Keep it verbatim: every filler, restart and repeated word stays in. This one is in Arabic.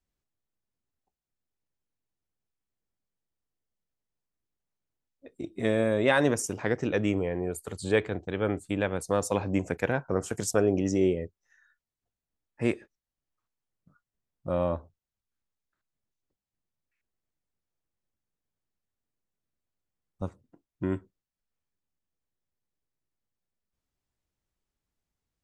آه، يعني بس الحاجات القديمة، يعني الاستراتيجية كان تقريبا في لعبة اسمها صلاح الدين، فاكرها؟ أنا مش فاكر اسمها الإنجليزي إيه يعني. هي. آه. طب. مم.